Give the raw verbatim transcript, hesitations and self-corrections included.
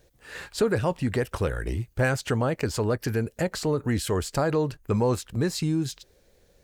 So to help you get clarity, Pastor Mike has selected an excellent resource titled The Most Misused